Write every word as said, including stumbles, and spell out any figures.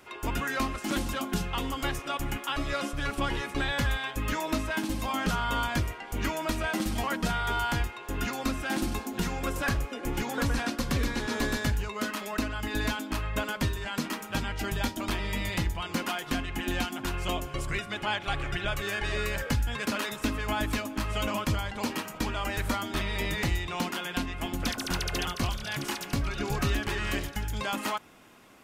I pray you mistake you, I'm a messed up, and you still forgive me. You me set for life, you me set more time. You me set, you me set, you me set. Yeah. You were more than a million, than a billion, than a trillion to me. On me bike you the billion, so squeeze me tight like a pillow, baby. Get a links if you wife you, so don't try to pull away from me. No telling that the complex can't come next to you, baby. That's why